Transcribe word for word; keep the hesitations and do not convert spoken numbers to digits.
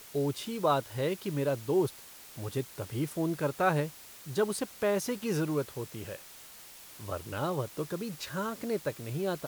ओछी बात है कि मेरा दोस्त मुझे तभी फ़ोन करता है जब उसे पैसे की ज़रूरत होती है, वरना वह तो कभी झाँकने तक नहीं आता।